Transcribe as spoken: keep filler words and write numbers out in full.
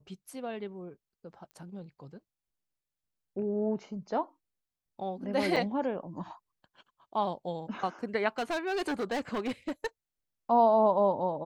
비치 발리볼 그 바- 장면 있거든? 오, 진짜? 어, 근데, 내가 영화를, 어, 어, 어. 아, 근데 약간 설명해줘도 돼? 거기. 어, 어, 어,